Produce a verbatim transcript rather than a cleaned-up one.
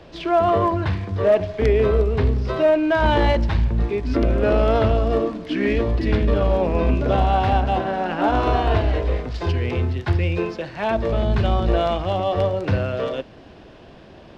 Stroll that fills the night, it's love drifting on by. Stranger things happen on a holiday.